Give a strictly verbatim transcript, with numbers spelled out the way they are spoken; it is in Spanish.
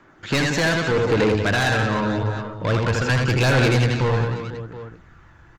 urgencia porque le dispararon o, o hay personas que claro que vienen por